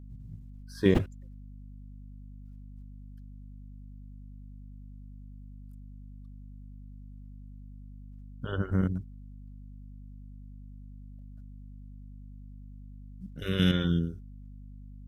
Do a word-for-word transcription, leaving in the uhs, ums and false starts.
Sì. Mh-mh. Mh.